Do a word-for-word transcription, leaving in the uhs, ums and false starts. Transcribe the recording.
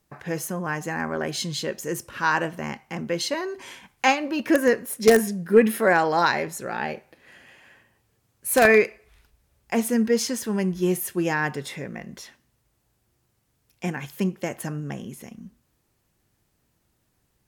personal lives and our relationships as part of that ambition, and because it's just good for our lives, right? So as ambitious women, yes, we are determined. And I think that's amazing.